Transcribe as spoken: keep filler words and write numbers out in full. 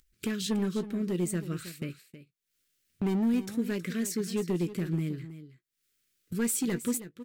car je me repens de les avoir faits. Mais Noé trouva grâce aux yeux de l'Éternel. Voici la postérité